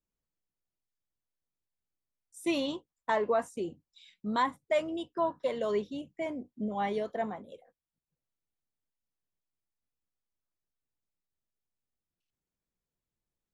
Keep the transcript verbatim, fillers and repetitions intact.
Sí, algo así. Más técnico que lo dijiste, no hay otra manera.